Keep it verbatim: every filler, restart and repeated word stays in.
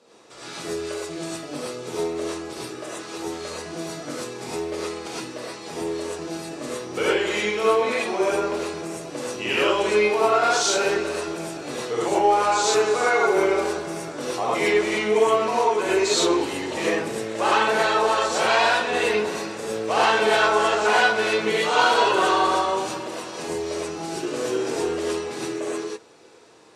Baby, you know me well, you know me what I say. Before I say farewell, I'll give you one more day so you can find out what's happening, find out what's happening before long.